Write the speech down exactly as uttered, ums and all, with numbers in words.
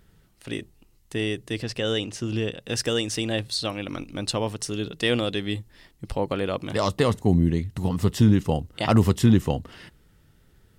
fordi det, det kan skade en, tidligere, skade en senere i sæsonen, eller man, man topper for tidligt, og det er jo noget af det, vi, vi prøver at gå lidt op med. Det er også, det er også god myte, ikke? Du kommer for tidlig form. Ja. Er du for tidlig form?